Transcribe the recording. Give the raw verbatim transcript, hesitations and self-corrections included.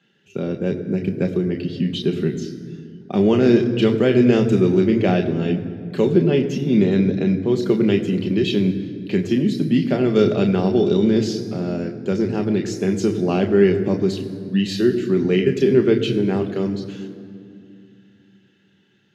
So that that could definitely make a huge difference. I wanna jump right in now to the living guideline. COVID nineteen and and post-COVID nineteen condition continues to be kind of a a novel illness, uh, doesn't have an extensive library of published research related to intervention and outcomes.